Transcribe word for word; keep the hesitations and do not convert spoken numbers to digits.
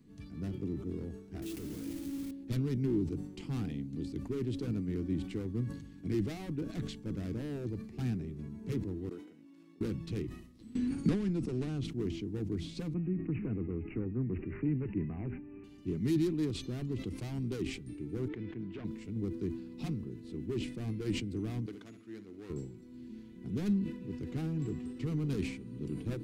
And that little girl passed away. Henry knew that time was the greatest enemy of these children, and he vowed to expedite all the planning and paperwork and red tape. Knowing that the last wish of over seventy percent of those children was to see Mickey Mouse, he immediately established a foundation to work in conjunction with the hundreds of wish foundations around the country and the world. And then, with the kind of determination that had helped